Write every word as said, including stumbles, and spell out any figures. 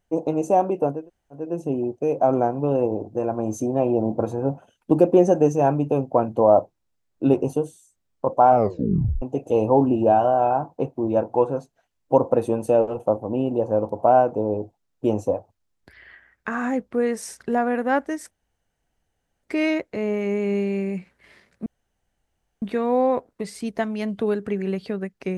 En en ese ámbito, antes de, antes de seguirte hablando de, de la medicina y de mi proceso, ¿tú qué piensas de ese ámbito en cuanto a le- esos papás, gente que es obligada a estudiar cosas por presión, sea de las familias, sea de los papás, de quien sea? Ay, pues la verdad es que eh, yo, pues sí, también tuve el privilegio de que